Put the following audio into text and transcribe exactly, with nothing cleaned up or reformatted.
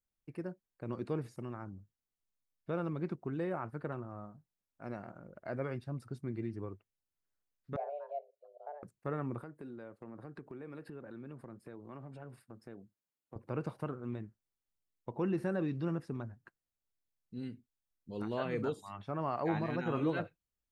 كده كانوا ايطالي في الثانويه العامه. فانا لما جيت الكليه، على فكره انا انا اداب عين شمس قسم انجليزي برضه. جميل جدا. فانا لما دخلت ال... فلما دخلت الكليه ما لقيتش غير الماني وفرنساوي، وانا ما فهمش حاجه في الفرنساوي، فاضطريت اختار الالماني. فكل سنه بيدونا نفس المنهج، امم عشان والله بص، عشان انا اول مره يعني انا اذاكر اقول اللغه. لك